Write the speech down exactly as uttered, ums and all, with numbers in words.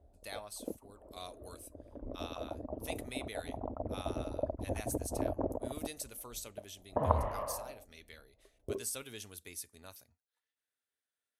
Dallas, Fort uh, Worth. Uh, think Mayberry, uh, and that's this town. We moved into the first subdivision being built outside of Mayberry, but this subdivision was basically nothing.